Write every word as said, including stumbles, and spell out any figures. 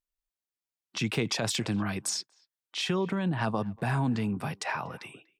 G K Chesterton writes, "Children have abounding vitality.